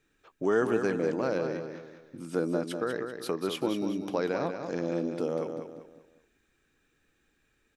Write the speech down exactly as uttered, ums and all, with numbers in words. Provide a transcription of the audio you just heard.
wherever they may lay, then that's great. So this one played out, and uh,